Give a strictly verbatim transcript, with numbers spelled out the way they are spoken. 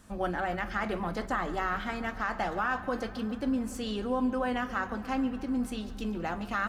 กังวลอะไรนะคะเดี๋ยวหมอจะจ่ายยาให้นะคะแต่ว่าควรจะกินวิตามินซีร่วมด้วยนะคะคนไข้มีวิตามินซีกินอยู่แล้วไหมคะ